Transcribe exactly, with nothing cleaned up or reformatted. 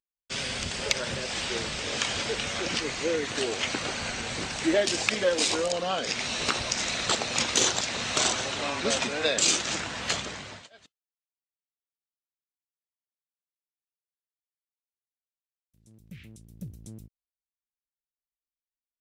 This was very cool. You had to see that with your own eyes. Look at that.